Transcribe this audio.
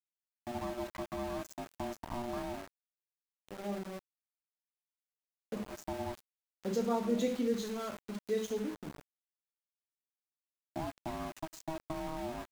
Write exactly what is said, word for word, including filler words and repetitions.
Acaba böcek ilacına ihtiyaç oluyor mu?